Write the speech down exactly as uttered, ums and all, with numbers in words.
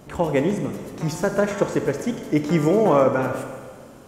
micro-organismes qui s'attachent sur ces plastiques et qui vont euh, ben,